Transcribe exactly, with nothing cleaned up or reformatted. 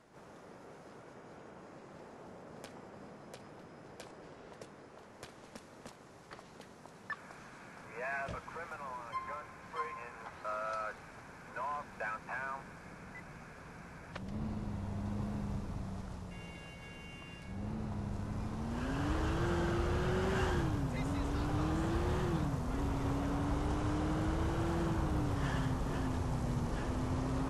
We have a criminal on a gun spree in uh, north downtown.